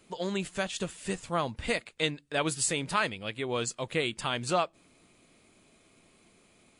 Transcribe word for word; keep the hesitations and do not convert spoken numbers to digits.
only fetched a fifth round pick, and that was the same timing. Like, it was, okay, time's up.